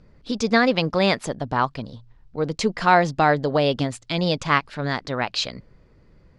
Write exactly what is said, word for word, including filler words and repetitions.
He did not even glance at the balcony, where the two cars barred the way against any attack from that direction.